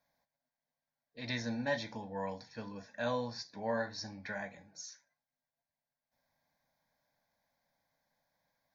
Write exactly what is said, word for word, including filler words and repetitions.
It is a magical world filled with elves, dwarves, and dragons.